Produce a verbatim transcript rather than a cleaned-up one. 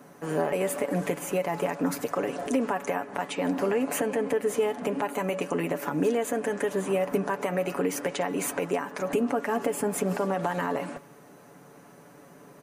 Este întârzierea diagnosticului din partea pacientului, sunt întârzieri, din partea medicului de familie sunt întârzieri, din partea medicului specialist pediatru. Din păcate sunt simptome banale.